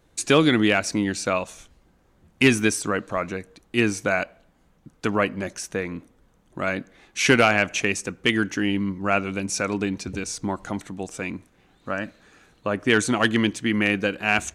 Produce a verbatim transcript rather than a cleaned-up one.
still going to be asking yourself, is this the right project? Is that the right next thing, right? Should I have chased a bigger dream rather than settled into this more comfortable thing, right? Like there's an argument to be made that after